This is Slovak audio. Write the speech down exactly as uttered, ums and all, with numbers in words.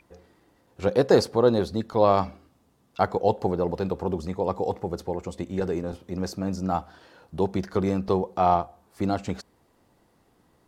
že é té ef sporene vznikla ako odpoveď, alebo tento produkt vznikol ako odpoveď spoločnosti í á dé Investments na dopyt klientov a finančných